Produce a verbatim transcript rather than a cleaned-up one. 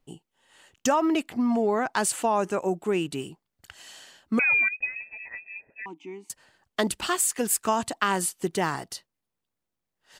Dominic Moore as Father O'Grady, Rogers and Pascal Scott as the dad.